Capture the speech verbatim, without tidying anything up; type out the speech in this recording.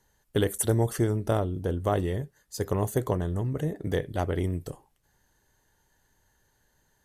El extremo occidental del valle se conoce con el nombre de Laberinto.